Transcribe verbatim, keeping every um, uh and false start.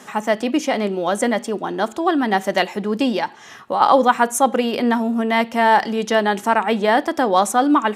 تبحثت بشأن الموازنة والنفط والمنافذ الحدودية. وأوضحت صبري أنه هناك لجان فرعية تتواصل مع